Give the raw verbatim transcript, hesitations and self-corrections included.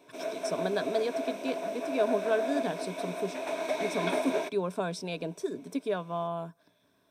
liksom. men, men jag tycker det, det tycker jag hon rör vid här så, som först, liksom fyrtio år före sin egen tid. Det tycker jag var